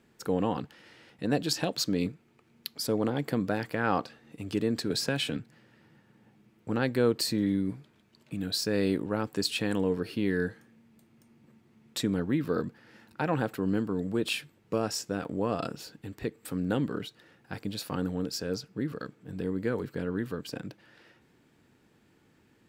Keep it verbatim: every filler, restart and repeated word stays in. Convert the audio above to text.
what's going on. And that just helps me. So when I come back out and get into a session, when I go to, you know, say route this channel over here to my reverb, I don't have to remember which bus that was and pick from numbers. I can just find the one that says reverb, and there we go. We've got a reverb send.